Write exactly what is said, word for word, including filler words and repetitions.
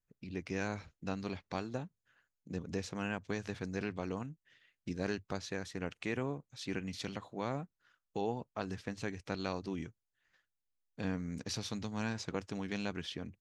y le quedas dando la espalda. De, de esa manera puedes defender el balón y dar el pase hacia el arquero, así reiniciar la jugada, o al defensa que está al lado tuyo. Em, esas son dos maneras de sacarte muy bien la presión.